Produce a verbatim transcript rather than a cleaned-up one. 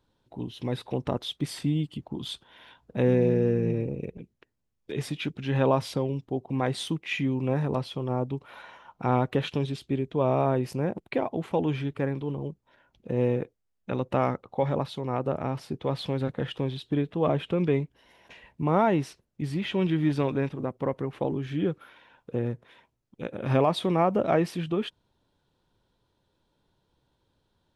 mais contatos psíquicos, Hum, é, esse tipo de relação um pouco mais sutil, né, relacionado a questões espirituais, né, porque a ufologia, querendo ou não, é, ela está correlacionada a situações, a questões espirituais também. Mas existe uma divisão dentro da própria ufologia, é, é, relacionada a esses dois